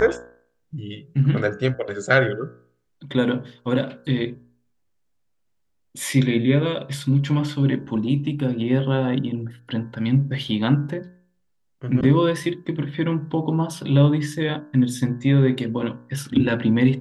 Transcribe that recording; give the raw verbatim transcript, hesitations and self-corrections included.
y con Ujú. el tiempo necesario, ¿no? Claro. Ahora, eh, si la Ilíada es mucho más sobre política, guerra y enfrentamientos gigantes, Ujú. debo decir que prefiero un poco más la Odisea en el sentido de que, bueno, es la primera